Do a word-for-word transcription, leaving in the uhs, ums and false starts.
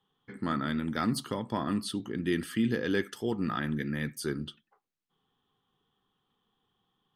Trägt man einen Ganzkörperanzug, in den viele Elektroden eingenäht sind.